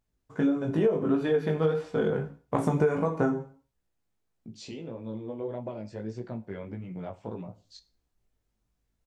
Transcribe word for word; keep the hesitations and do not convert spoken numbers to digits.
que le han metido, pero sigue siendo este, bastante derrota. Sí, no, no, no logran balancear ese campeón de ninguna forma.